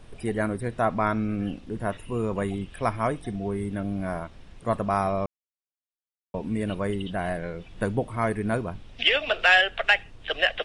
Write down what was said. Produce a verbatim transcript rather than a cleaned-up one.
chỉ rằng chơi ta ban đối thật vừa vậy là hỏi chỉ mùi nâng rồi ta bà miền là vậy đại từ bốc hơi rồi nói bạn dưới mình đã bắt đánh